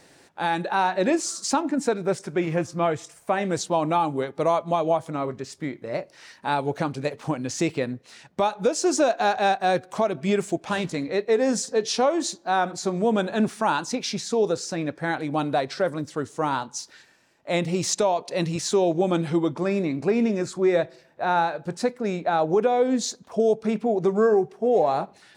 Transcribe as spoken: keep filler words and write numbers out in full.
And uh, it is, some consider this to be his most famous, well-known work, but I, my wife and I would dispute that. Uh, we'll come to that point in a second. But this is a, a, a quite a beautiful painting. It, it is. It shows um, some woman in France. He actually saw this scene apparently one day travelling through France, and he stopped and he saw a woman who were gleaning. Gleaning is where uh, particularly uh, widows, poor people, the rural poor,